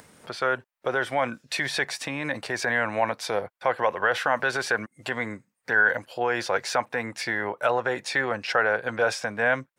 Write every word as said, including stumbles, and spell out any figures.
episode. But there's one, two sixteen, in case anyone wanted to talk about the restaurant business and giving their employees like something to elevate to and try to invest in them.